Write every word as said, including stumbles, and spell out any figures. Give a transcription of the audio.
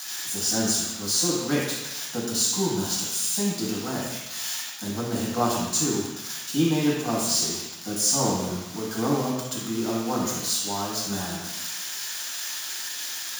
This answer was so great that the schoolmaster fainted away, and when they had brought him to, he made a prophecy that Solomon would grow up to be a wondrous wise man.